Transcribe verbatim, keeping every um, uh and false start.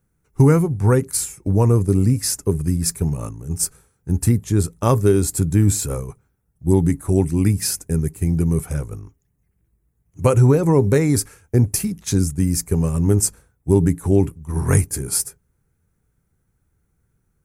Whoever breaks one of the least of these commandments and teaches others to do so will be called least in the kingdom of heaven. But whoever obeys and teaches these commandments will be called greatest